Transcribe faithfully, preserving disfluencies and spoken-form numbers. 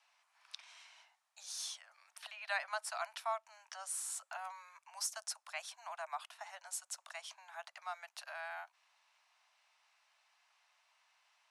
Ich pflege da immer zu antworten, dass ähm, Muster zu brechen oder Machtverhältnisse zu brechen halt immer mit äh,